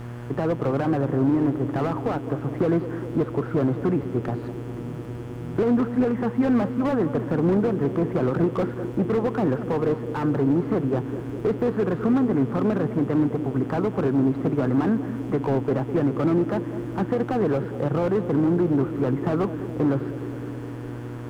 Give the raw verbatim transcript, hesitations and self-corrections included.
programa de reuniones de trabajo, actos sociales y excursiones turísticas. La industrialización masiva del tercer mundo enriquece a los ricos y provoca en los pobres hambre y miseria. Este es el resumen del informe recientemente publicado por el Ministerio Alemán de Cooperación Económica acerca de los errores del mundo industrializado en los